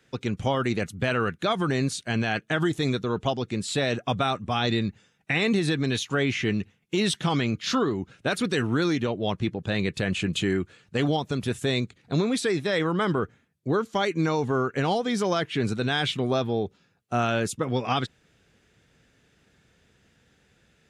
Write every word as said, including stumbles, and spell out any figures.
Republican Party that's better at governance, and that everything that the Republicans said about Biden and his administration is coming true. That's what they really don't want people paying attention to. They want them to think. And when we say they, remember, we're fighting over in all these elections at the national level. Uh, well, obviously.